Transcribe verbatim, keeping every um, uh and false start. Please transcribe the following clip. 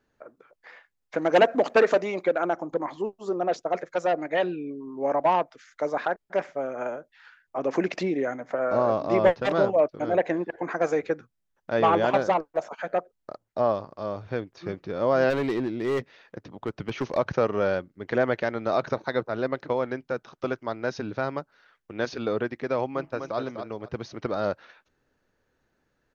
في مجالات مختلفه دي. يمكن انا كنت محظوظ ان انا اشتغلت في كذا مجال ورا بعض في كذا حاجه، فاضافوا لي كتير يعني. فدي اه اه تمام برضه اتمنى تمام لك ان انت تكون حاجه زي كده مع ايوه يعني المحافظه على صحتك. اه اه فهمت فهمت هو يعني ال- ال- الايه انت كنت بشوف اكتر آه، من كلامك يعني ان اكتر حاجه بتعلمك هو ان انت تختلط مع الناس اللي فاهمه والناس اللي اوريدي كده هم انت هتتعلم منهم، انت بس بتبقى